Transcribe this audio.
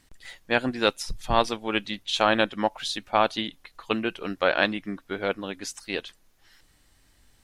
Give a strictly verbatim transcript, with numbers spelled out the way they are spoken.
Während dieser Phase wurde die China Democracy Party gegründet und bei einigen Behörden registriert.